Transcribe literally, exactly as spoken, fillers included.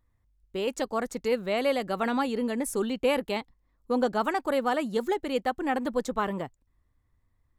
பேச்ச கொறச்சுட்டு வேலைல கவனமா இருங்கன்னு சொல்லிட்டே இருக்கேன்... உங்க கவனக்குறைவால எவ்ளோ பெரிய தப்பு நடந்துபோச்சு பாருங்க.